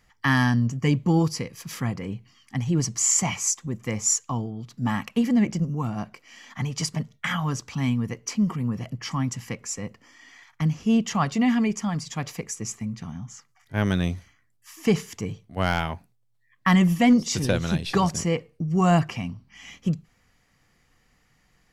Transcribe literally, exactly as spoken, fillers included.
and they bought it for Freddie. And he was obsessed with this old Mac, even though it didn't work. And he just spent hours playing with it, tinkering with it and trying to fix it. And he tried, do you know how many times he tried to fix this thing, Giles? How many? fifty. Wow. And eventually he got it? it working. He